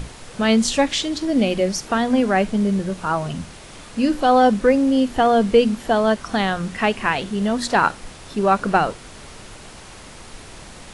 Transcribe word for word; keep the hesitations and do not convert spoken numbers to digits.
My instruction to the natives finally ripened into the following. You fella, bring me fella, big fella, clam, kai kai, he no stop, he walk about.